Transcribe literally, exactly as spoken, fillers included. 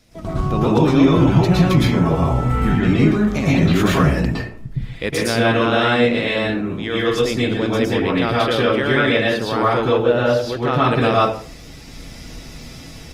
The locally owned hometown funeral home, your neighbor and your friend. It's, it's nine oh nine, and you're, you're listening to the Wednesday Morning Talk Show. You're hearing Ed Sirocco with us. We're talking about